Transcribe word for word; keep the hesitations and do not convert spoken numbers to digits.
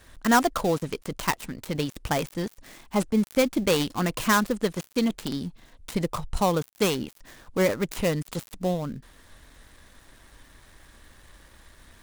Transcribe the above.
Another cause of its attachment to these places has been said to be on account of the vicinity to the polar seas, where it returns to spawn.